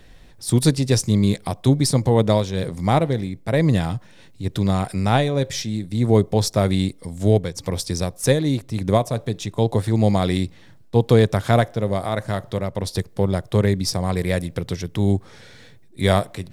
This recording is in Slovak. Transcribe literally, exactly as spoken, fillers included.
súcítia s nimi a tu by som povedal, že v Marveli pre mňa je tu na najlepší vývoj postavy vôbec. Proste za celých tých dvadsaťpäť či koľko filmov mali, toto je tá charakterová archa, ktorá proste podľa ktorej by sa mali riadiť, pretože tu ja keď